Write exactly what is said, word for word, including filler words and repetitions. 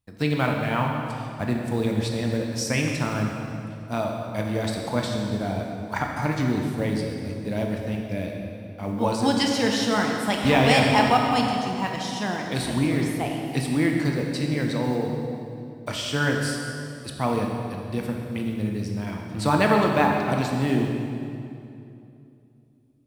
And thinking about it now, I didn't fully understand, but at the same time, uh, after you asked a question, did I? How, how did you really phrase it? Like, did I ever think that I wasn't? Well, just your assurance. Like, yeah, when, yeah. At what point did you have assurance? It's weird. You were safe? It's weird because at ten years old, assurance is probably a, a different meaning than it is now. Mm-hmm. So I never looked back. I just knew